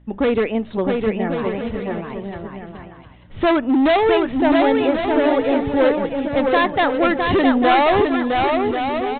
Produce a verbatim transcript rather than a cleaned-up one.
greater influence in their life. So knowing someone is so important. In fact, that word to know